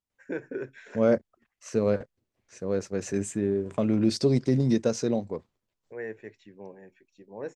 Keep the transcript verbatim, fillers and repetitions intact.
Ouais, c'est vrai. C'est vrai, c'est vrai. C'est, c'est... Enfin, le, le storytelling est assez lent, quoi. Oui, effectivement, oui, effectivement. Ouais,